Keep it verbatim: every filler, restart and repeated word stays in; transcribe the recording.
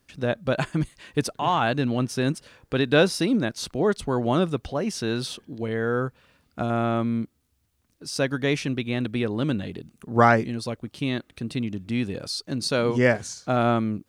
that, but I mean, it's odd in one sense, but it does seem that sports were one of the places where um, segregation began to be eliminated. Right. You know, it's like we can't continue to do this. And so yes. um,